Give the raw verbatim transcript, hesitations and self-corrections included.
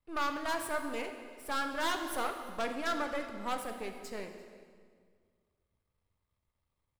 मामला सबमे सानराग सँ बढ़िया मदति भऽ सकैत छै।